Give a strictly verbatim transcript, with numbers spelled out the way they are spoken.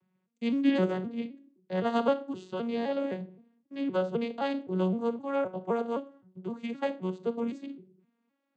ইন্দিৰা গান্ধী এলাহাবাদ উচ্চ ন্যায়ালয়ে নিৰ্বাচনী আইন উলংঘন কৰাৰ অপৰাধত দোষী সাব্যস্ত কৰিছিল।